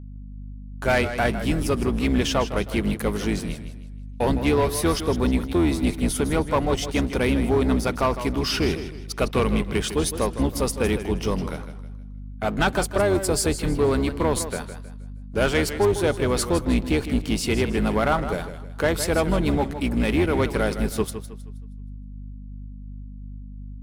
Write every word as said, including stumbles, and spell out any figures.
Кай один за другим лишал противников жизни. Он делал все, чтобы никто из них не сумел помочь тем троим воинам закалки души, с которыми пришлось столкнуться старику Джонга. Однако справиться с этим было непросто. Даже используя превосходные техники серебряного ранга, Кай все равно не мог игнорировать разницу в